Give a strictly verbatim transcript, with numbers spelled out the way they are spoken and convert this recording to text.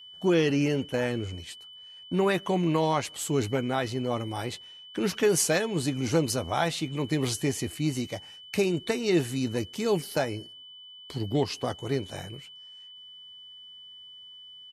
quarenta anos nisto. Não é como nós, pessoas banais e normais, que nos cansamos e que nos vamos abaixo e que não temos resistência física. Quem tem a vida que ele tem por gosto há quarenta anos,